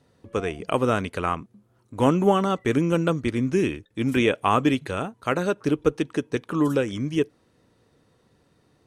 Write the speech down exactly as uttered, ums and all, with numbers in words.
இருப்பதை அவதானிக்கலாம். கொண்ட்வானா பெருங்கண்டம் பிரிந்து இன்றைய ஆபிரிக்கா கடக திருப்பத்திற்கு தெற்கில் உள்ள இந்திய